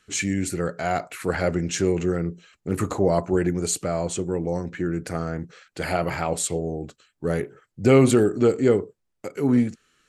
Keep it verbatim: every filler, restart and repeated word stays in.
issues that are apt for having children and for cooperating with a spouse over a long period of time to have a household, right? Those are the, you know, we